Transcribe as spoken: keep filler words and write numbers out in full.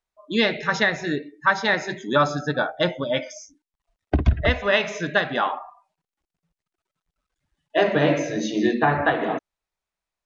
因为它现在是它现在是主要是这个 F X，F X 代表 F X 其实代代表